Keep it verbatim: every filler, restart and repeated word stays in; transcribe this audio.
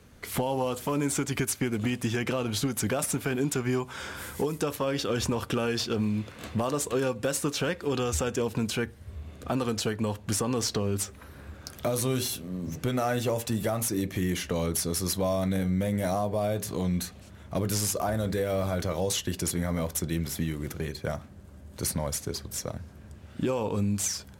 Forward von den City Kids Feel the Beat, die hier gerade im Studio zu Gast sind für ein Interview. Und da frage ich euch noch gleich, ähm, war das euer bester Track oder seid ihr auf einen Track, anderen Track noch besonders stolz? Also ich bin eigentlich auf die ganze E P stolz. Es war eine Menge Arbeit, und aber das ist einer, der halt heraussticht, deswegen haben wir auch zudem das Video gedreht, ja. Das Neueste sozusagen. Ja, und